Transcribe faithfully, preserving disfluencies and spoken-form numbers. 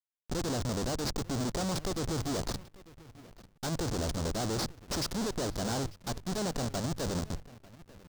Lee las novedades que publicamos todos los días. Antes de las novedades, suscríbete al canal, activa la campanita de notificaciones.